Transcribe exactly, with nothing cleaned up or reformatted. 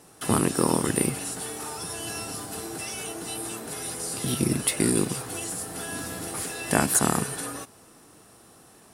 want to go over to YouTube dot com.